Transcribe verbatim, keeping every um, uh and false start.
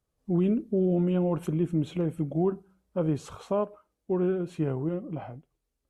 Win iwumi ur telli tmeslayt deg wul ad yessexṣer, ur as-yehwi lḥal.